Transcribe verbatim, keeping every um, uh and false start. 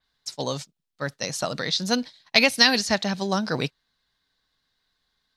full of birthday celebrations. And I guess now we just have to have a longer week.